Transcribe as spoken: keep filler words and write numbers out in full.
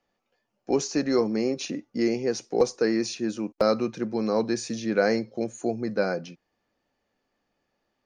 Posteriormente, e em resposta a este resultado, o Tribunal decidirá em conformidade.